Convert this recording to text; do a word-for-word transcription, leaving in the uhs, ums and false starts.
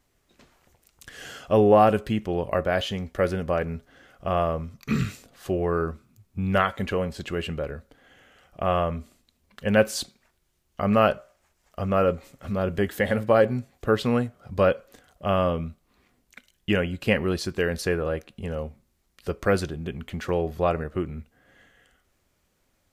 A lot of people are bashing President Biden um, for not controlling the situation better. Um, and that's, I'm not, I'm not a, I'm not a big fan of Biden personally, but, um, you know, you can't really sit there and say that, like, you know, the president didn't control Vladimir Putin.